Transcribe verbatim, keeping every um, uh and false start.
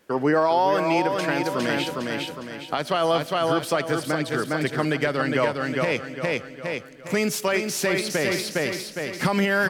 We are all in need of transformation. That's why I love groups like this men's group to come together and go, hey, hey, hey, clean slate, safe space. Come here,